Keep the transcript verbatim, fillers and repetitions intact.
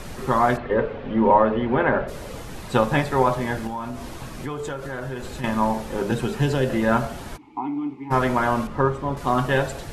Prize if you are the winner. So thanks for watching, everyone. Go check out his channel. Uh, this was his idea. I'm going to be having my own personal contest